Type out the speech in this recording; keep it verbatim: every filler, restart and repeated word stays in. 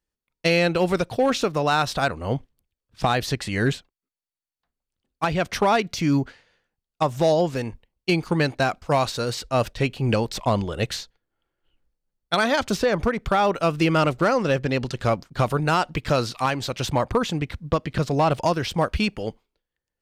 And over the course of the last, I don't know, five, six years, I have tried to evolve and increment that process of taking notes on Linux. And I have to say, I'm pretty proud of the amount of ground that I've been able to co- cover, not because I'm such a smart person, bec- but because a lot of other smart people